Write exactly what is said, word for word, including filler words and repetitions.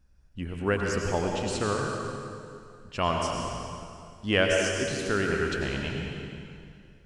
You have read his apology, sir? Johnson. Yes, it is very entertaining.